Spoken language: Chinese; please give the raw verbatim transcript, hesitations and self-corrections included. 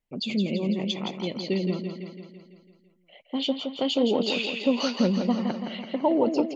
啊，就是没有奶茶店，所以呢，但是但是我就是又很懒，然后我就